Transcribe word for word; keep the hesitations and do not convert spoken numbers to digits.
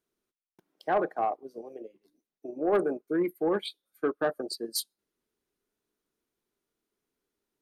Caldecott was eliminated, more than three-fourths of her preferences.